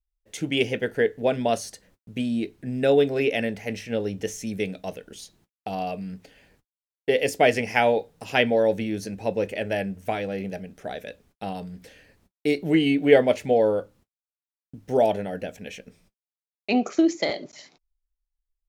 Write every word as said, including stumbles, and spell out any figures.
to be a hypocrite, one must be knowingly and intentionally deceiving others, um, espousing how high moral views in public and then violating them in private. Um, it, we we are much more broad in our definition. Inclusive.